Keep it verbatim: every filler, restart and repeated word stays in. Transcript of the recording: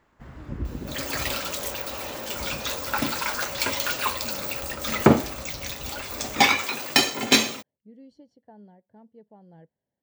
Yürüyüşe çıkanlar, kamp yapanlar,